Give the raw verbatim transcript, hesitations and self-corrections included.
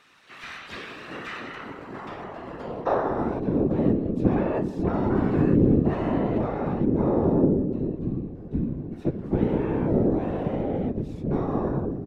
To clear away the snow.